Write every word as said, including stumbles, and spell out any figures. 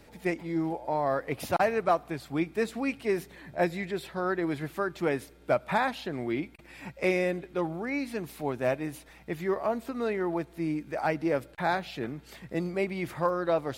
that you are excited about this week. This week is, as you just heard, it was referred to as the Passion Week. And the reason for that is, if you're unfamiliar with the, the idea of passion, and maybe you've heard of or